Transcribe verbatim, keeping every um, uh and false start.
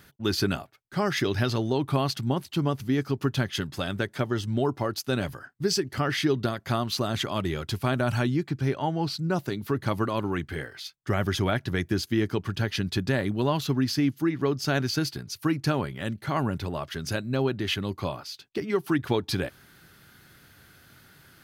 Listen up. CarShield has a low-cost month-to-month vehicle protection plan that covers more parts than ever. Visit carshield.com slash audio to find out how you could pay almost nothing for covered auto repairs. Drivers who activate this vehicle protection today will also receive free roadside assistance, free towing, and car rental options at no additional cost. Get your free quote today.